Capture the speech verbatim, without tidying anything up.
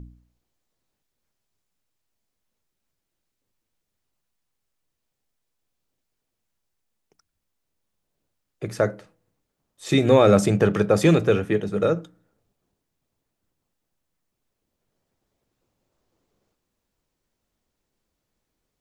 Exacto. Sí, no, a las interpretaciones te refieres, ¿verdad?